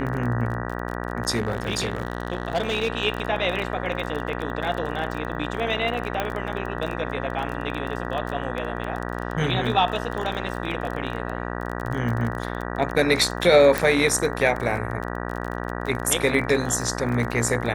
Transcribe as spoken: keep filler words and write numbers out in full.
अच्छी बात अच्छी बात। तो हर महीने की एक किताब एवरेज पकड़ के चलते कि उतना तो होना चाहिए। तो बीच में मैंने ना किताबें पढ़ना बिल्कुल बंद कर दिया था, काम धंधे की वजह से बहुत कम हो गया था मेरा, लेकिन अभी वापस से थोड़ा मैंने स्पीड पकड़ी है भाई। आपका नेक्स्ट फाइव इयर्स का क्या प्लान है? एक स्केलेटल सिस्टम में कैसे प्लान